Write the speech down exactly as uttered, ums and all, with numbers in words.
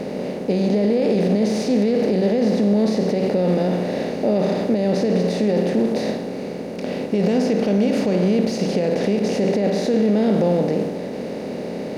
Et il allait, il venait si vite, et le reste du mois, c'était comme, oh, mais on s'habitue à tout. Et dans ces premiers foyers psychiatriques, c'était absolument bondé.